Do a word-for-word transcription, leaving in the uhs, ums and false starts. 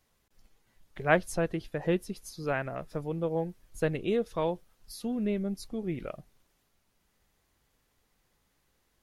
Gleichzeitig verhält sich zu seiner Verwunderung seine Ehefrau zunehmend skurriler.